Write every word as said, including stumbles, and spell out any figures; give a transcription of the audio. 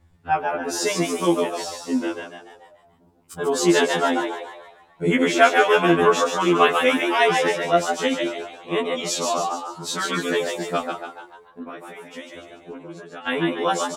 have the same focus in them. And we'll see that tonight. But Hebrews chapter eleven, verse twenty, by faith Isaac blessed Jacob and Esau concerning things to come. And by faith Jacob, when he was dying, blessed